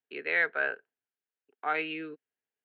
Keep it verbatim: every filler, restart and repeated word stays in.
You there, but are you